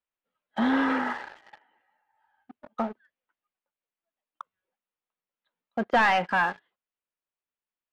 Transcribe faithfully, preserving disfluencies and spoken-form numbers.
ก็ เข้าใจค่ะ